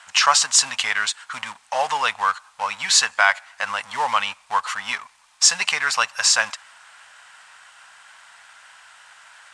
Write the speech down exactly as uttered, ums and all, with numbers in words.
Trusted syndicators who do all the legwork while you sit back and let your money work for you. Syndicators like Ascent